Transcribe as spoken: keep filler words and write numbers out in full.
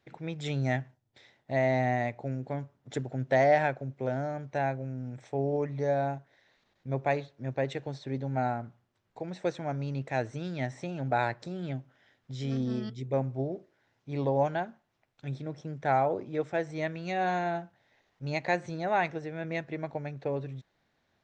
comidinha. É, com, com- tipo, com terra, com planta, com folha. Meu pai, meu pai tinha construído uma, como se fosse uma mini casinha, assim, um barraquinho de, Uhum. de bambu e lona aqui no quintal, e eu fazia a minha, minha casinha lá. Inclusive, a minha prima comentou outro dia.